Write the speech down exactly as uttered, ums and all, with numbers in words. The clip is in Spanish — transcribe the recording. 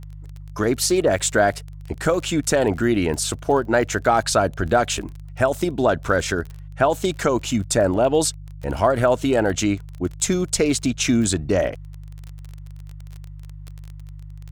Grapeseed extract and C O Q ten ingredients support nitric oxide production, healthy blood pressure, healthy C O Q ten levels, and heart-healthy energy with two tasty chews a day.